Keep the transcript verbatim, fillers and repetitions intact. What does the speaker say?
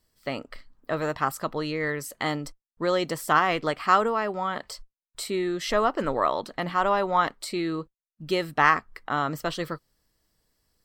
think, over the past couple years and really decide, like, how do I want to show up in the world and how do I want to give back, um, especially for